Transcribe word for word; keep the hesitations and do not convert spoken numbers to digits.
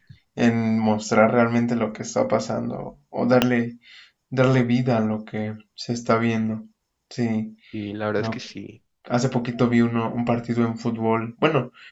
en mostrar realmente lo que está pasando o darle, darle vida a lo que se está viendo. Sí, Y la verdad es que no. sí. Hace poquito vi uno, un partido en fútbol. Bueno,